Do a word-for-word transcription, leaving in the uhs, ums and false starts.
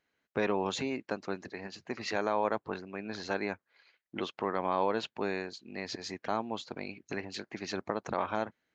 Pero sí, tanto la inteligencia artificial ahora pues es muy necesaria. Los programadores pues necesitábamos también inteligencia artificial para trabajar.